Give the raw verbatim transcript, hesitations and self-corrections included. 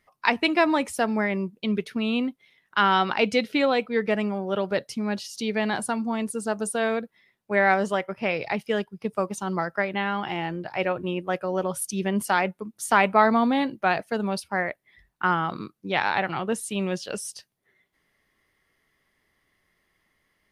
I think I'm like somewhere in, in between. Um, I did feel like we were getting a little bit too much Steven at some points this episode, where I was like, okay, I feel like we could focus on Mark right now, and I don't need like a little Steven side sidebar moment. But for the most part, um, yeah, I don't know. This scene was just